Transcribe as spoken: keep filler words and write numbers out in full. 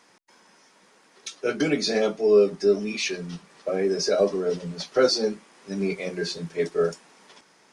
A good example of deletion by this algorithm is present in the Anderson paper.